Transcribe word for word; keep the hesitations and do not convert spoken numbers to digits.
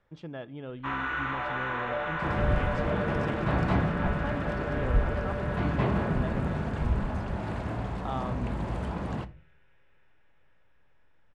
mentioned that, you know, you, you mentioned earlier internet rates. I find that, you know, Trump is um